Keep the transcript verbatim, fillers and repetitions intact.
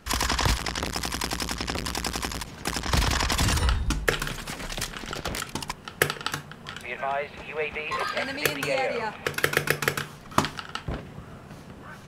Be advised, U A V is enemy in the area.